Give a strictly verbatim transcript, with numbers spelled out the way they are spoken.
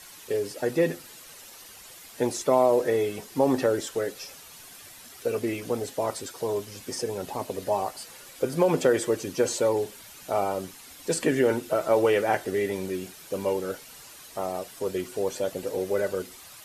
is I did install a momentary switch that'll be when this box is closed, just be sitting on top of the box. But this momentary switch is just so, um, just gives you an, a, a way of activating the, the motor uh, for the four second or whatever